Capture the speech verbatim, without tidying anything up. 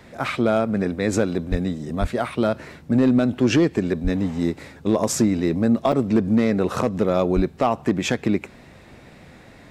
أحلى من الميزة اللبنانية، ما في أحلى من المنتوجات اللبنانية الأصيلة من أرض لبنان الخضراء واللي بتعطي بشكل